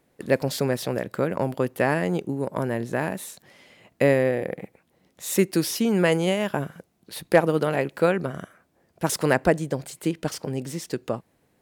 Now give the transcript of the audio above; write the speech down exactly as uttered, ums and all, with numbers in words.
la consommation d'alcool en Bretagne ou en Alsace. Euh, c'est aussi une manière de se perdre dans l'alcool, ben, parce qu'on n'a pas d'identité, parce qu'on n'existe pas.